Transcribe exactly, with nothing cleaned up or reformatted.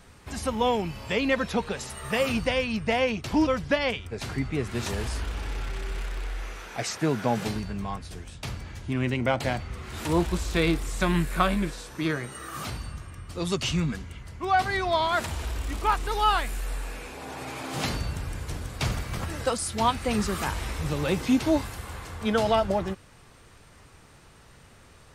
us alone. They never took us. They, they, they. Who are they? As creepy as this is, I still don't believe in monsters. You know anything about that? Locals say it's some kind of spirit. Those look human. Whoever you are, you crossed the line! Those swamp things are back. The lake people? You know a lot more than...